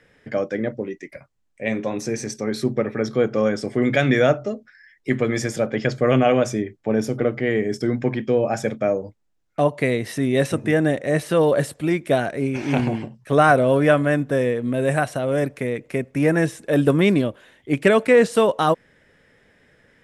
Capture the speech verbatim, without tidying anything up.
mercadotecnia política. Entonces estoy súper fresco de todo eso. Fui un candidato y pues mis estrategias fueron algo así. Por eso creo que estoy un poquito acertado. Ok, sí, eso Ujú. tiene, eso explica y, y claro, obviamente me deja saber que, que tienes el dominio. Y creo que eso